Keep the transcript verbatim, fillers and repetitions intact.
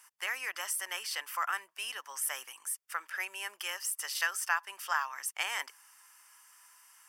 They're your destination for unbeatable savings, from premium gifts to show-stopping flowers and